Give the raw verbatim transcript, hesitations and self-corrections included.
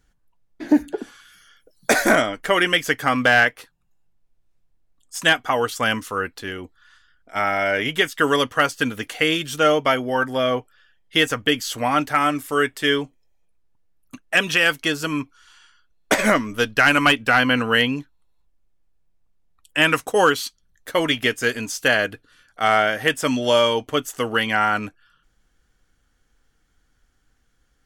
Cody makes a comeback. Snap power slam for it too. Uh, he gets Gorilla pressed into the cage though by Wardlow. He hits a big swanton for it too. M J F gives him the Dynamite Diamond ring. And of course, Cody gets it instead. Uh, hits him low, puts the ring on.